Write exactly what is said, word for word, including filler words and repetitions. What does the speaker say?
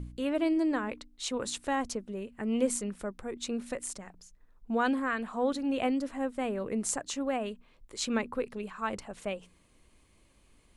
Even in the night, she watched furtively and listened for approaching footsteps, one hand holding the end of her veil in such a way that she might quickly hide her face.